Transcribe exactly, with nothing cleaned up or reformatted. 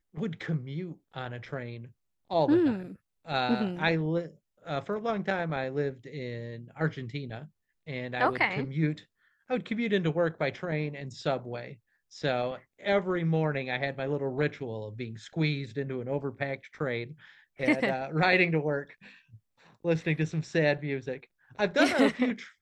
would commute on a train all the mm. time. Uh, mm-hmm. I li- uh, for a long time, I lived in Argentina, and I okay. would commute. I would commute into work by train and subway. So every morning, I had my little ritual of being squeezed into an overpacked train and uh, riding to work, listening to some sad music. I've done a few. Tr-